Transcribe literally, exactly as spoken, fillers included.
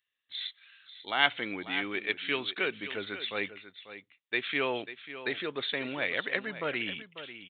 laughing with you, it, it feels good because it's like they feel they feel the same way. Every, everybody